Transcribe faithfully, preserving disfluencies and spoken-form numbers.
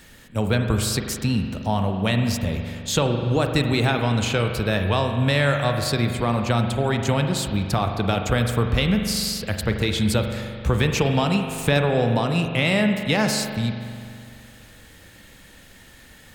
November sixteenth on a Wednesday. So what did we have on the show today? Well, Mayor of the City of Toronto, John Tory, joined us. We talked about transfer payments, expectations of provincial money, federal money, and yes, the